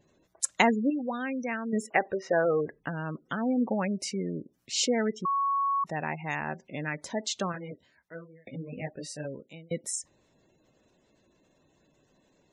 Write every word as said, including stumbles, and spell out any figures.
as we wind down this episode, um, I am going to share with you that I have, and I touched on it earlier in the episode, and it's